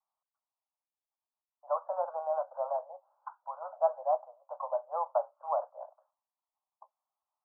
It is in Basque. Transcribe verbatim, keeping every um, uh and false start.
Gauza berdina naturalari buruz galderak egiteko balio baitu arteak.